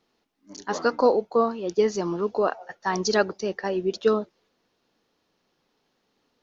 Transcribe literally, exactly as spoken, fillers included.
Avuga ko ubwo yageze mu rugo atangira guteka ibiryo